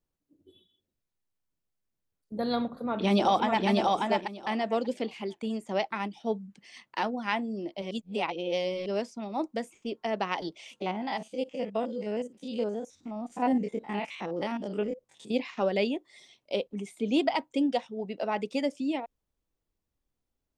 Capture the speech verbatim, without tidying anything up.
ده اللي أنا مقتنعة بيه يعني آه، الصراحة. أنا يعني آه، أنا أنا برضه في الحالتين سواء عن حُب أو عن آآ جواز صالونات، بس يبقى بعقل. يعني أنا أفتكر برضه جواز في جوازات صالونات فعلًا بتبقى ناجحة، وده عن تجربة كتير حواليّا، آآ بس ليه بقى بتنجح وبيبقى بعد كده في